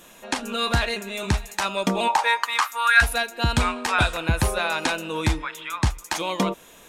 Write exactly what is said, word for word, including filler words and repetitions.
Nobody knew me. I'm a bomb baby for your sakama. I'm gonna say I know you. Don't run.